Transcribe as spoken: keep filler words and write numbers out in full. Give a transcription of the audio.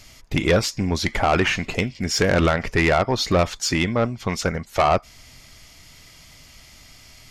Die ersten musikalischen Kenntnisse erlangte Jaroslav Zeman von seinem Vater